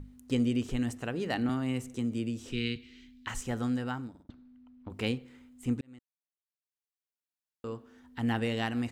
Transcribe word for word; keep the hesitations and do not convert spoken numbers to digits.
quien dirige nuestra vida, no es quien dirige hacia dónde vamos, ¿ok? Simplemente a navegar mejor